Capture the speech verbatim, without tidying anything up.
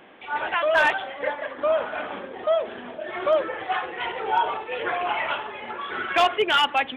Go sing a